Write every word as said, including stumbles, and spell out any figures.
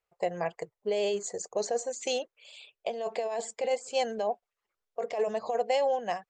en marketplaces, cosas así, en lo que vas creciendo, porque a lo mejor de una